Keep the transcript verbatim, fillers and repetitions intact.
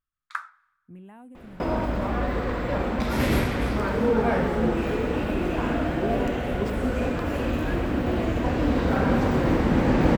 Μιλάω για την